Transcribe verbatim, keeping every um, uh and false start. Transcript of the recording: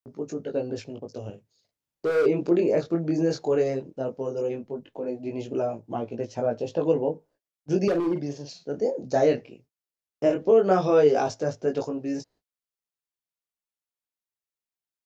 প্রচুর টাকা ইনভেস্টমেন্ট করতে হয়। তো ইম্পোর্টিং এক্সপোর্ট বিজনেস করে তারপর ধরো ইম্পোর্ট করে জিনিসগুলা মার্কেটে ছাড়ার চেষ্টা করব, যদি আমি এই বিজনেসটাতে যাই আর কি। এরপর না হয় আস্তে আস্তে যখন বিজনেস